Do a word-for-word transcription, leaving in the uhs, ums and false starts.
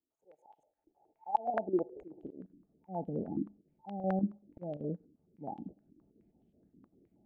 I want to be with people, everyone, all day long.